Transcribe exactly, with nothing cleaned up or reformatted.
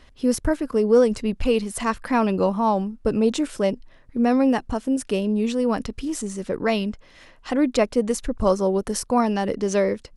He was perfectly willing to be paid his half-crown and go home, but Major Flint, remembering that Puffin's game usually went to pieces if it rained, had rejected this proposal with the scorn that it deserved.